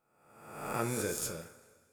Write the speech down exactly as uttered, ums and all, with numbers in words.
Ansätze.